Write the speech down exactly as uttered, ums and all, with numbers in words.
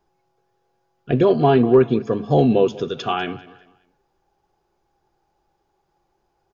I don't mind working from home most of the time.